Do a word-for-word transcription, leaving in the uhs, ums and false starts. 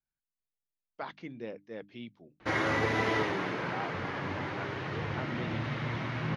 backing their their people. I mean,